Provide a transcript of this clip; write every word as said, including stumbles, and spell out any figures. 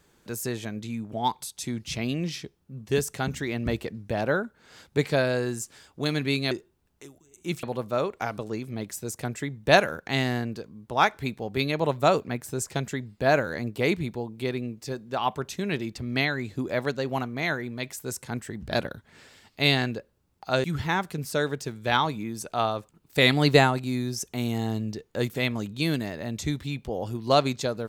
decision. Do you want to change this country and make it better? Because women being able, if you're able to vote, I believe makes this country better. And black people being able to vote makes this country better. And gay people getting to the opportunity to marry whoever they want to marry makes this country better. And uh, you have conservative values of family values and a family unit and two people who love each other